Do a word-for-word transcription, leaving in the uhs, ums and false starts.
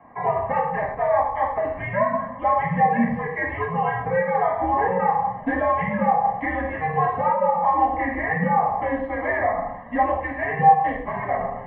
Contesta hasta el final la Biblia dice que Dios nos entrega la corona de la vida que le tiene guardada a los que en ella perseveran y a los que en ella esperan.